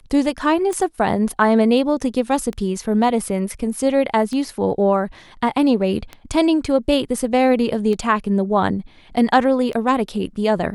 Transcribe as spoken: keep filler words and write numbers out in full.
Through the kindness of friends, I am enabled to give recipes for medicines considered as useful or, at any rate, tending to abate the severity of the attack in the one, and utterly eradicate the other.